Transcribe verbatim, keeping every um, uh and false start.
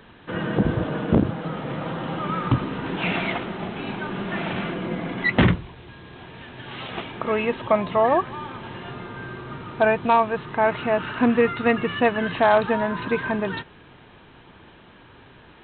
Cruise control. Right now this car has one hundred twenty-seven thousand three hundred